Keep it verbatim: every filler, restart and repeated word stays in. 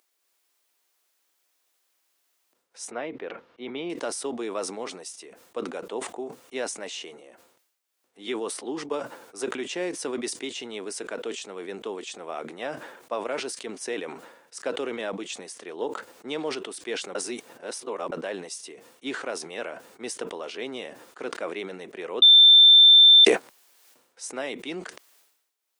Снайпер имеет особые возможности, подготовку и оснащение. Его служба заключается в обеспечении высокоточного винтовочного огня по вражеским целям, с которыми обычный стрелок не может успешно воздействовать дальности, их размера, местоположения, кратковременной природы. Снайпинг